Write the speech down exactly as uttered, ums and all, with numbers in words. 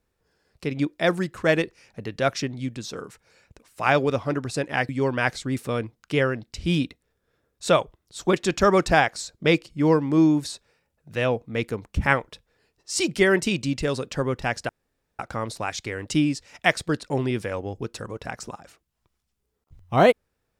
getting you every credit and deduction you deserve. They'll file with one hundred percent accurate your max refund guaranteed. So, switch to TurboTax. Make your moves. They'll make them count. See guarantee details at TurboTax.com slash guarantees. Experts only available with TurboTax Live. All right.